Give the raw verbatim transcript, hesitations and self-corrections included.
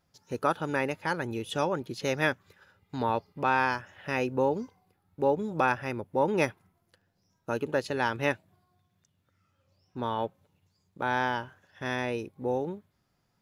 Thì code hôm nay nó khá là nhiều số anh chị xem ha. một ba hai bốn bốn ba hai một bốn nha. Rồi chúng ta sẽ làm ha. một ba hai bốn